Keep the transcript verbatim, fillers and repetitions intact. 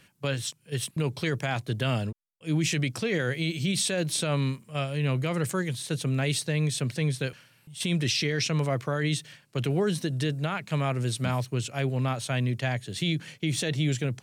but it's, it's no clear path to done. We should be clear. He, he said some, uh, you know, Governor Ferguson said some nice things, some things that seemed to share some of our priorities, but the words that did not come out of his mouth was, I will not sign new taxes. He he said he was going to